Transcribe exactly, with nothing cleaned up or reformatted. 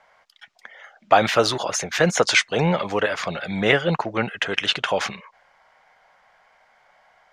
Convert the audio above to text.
Beim Versuch, aus dem Fenster zu springen, wurde er von mehreren Kugeln tödlich getroffen.